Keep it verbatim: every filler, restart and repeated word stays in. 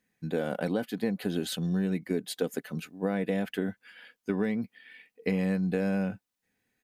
And uh, I left it in because there's some really good stuff that comes right after the ring. And uh,